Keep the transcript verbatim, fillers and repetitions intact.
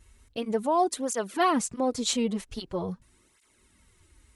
In the vault was a vast multitude of people.